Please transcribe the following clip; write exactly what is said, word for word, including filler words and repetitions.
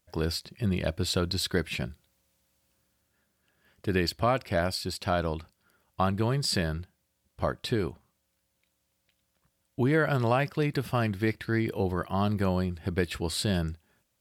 list in the episode description. Today's podcast is titled Ongoing Sin, Part two. We are unlikely to find victory over ongoing habitual sin